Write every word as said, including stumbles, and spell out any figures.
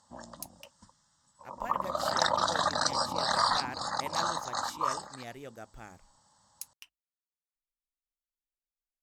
Apar gachiel pogore gi mia achiel gapar en aluf achiel mia ariyo gapar.